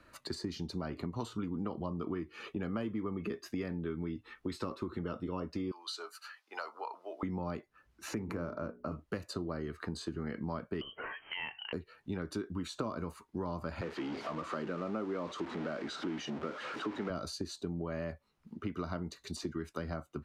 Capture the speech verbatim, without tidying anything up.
decision to make, and possibly not one that we, you know, maybe when we get to the end and we, we start talking about the ideals of, you know, what, what we might think a, a better way of considering it might be. You know, to, we've started off rather heavy, I'm afraid, and I know we are talking about exclusion, but talking about a system where people are having to consider if they have the